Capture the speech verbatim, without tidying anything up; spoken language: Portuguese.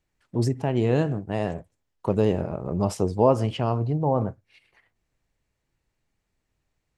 Os italianos, né? Quando a, nossas vozes, a gente chamava de nona.